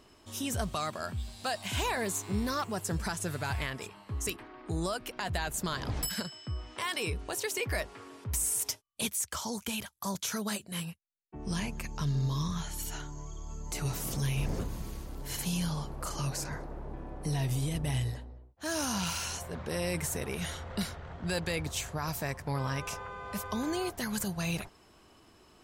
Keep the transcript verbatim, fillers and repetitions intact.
He's a barber, but hair is not what's impressive about Andy. See, look at that smile. Andy, what's your secret? Psst, it's Colgate Ultra Whitening. Like a moth to a flame. Feel closer. La vie est belle. Ah, the big city. The big traffic, more like. If only there was a way to